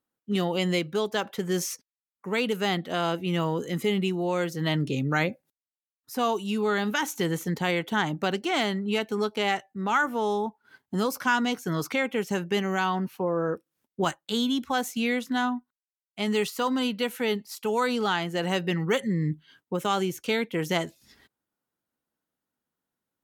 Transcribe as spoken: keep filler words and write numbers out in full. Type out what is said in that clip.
you know, and they built up to this great event of, you know, Infinity Wars and Endgame, right? So you were invested this entire time. But again, you have to look at Marvel, and those comics and those characters have been around for, what, eighty plus years now? And there's so many different storylines that have been written with all these characters that